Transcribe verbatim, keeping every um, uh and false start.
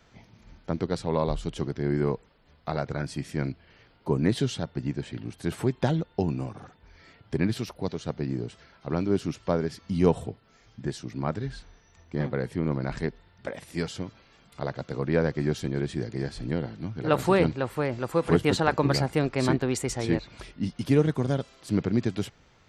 tanto que has hablado a las ocho que te he oído a la transición, con esos apellidos ilustres, fue tal honor tener esos cuatro apellidos, hablando de sus padres y, ojo, de sus madres, que me pareció un homenaje precioso a la categoría de aquellos señores y de aquellas señoras, ¿no? Lo fue, lo fue, lo fue preciosa la conversación que sí, mantuvisteis ayer. Sí. Y, y quiero recordar, si me permites, dos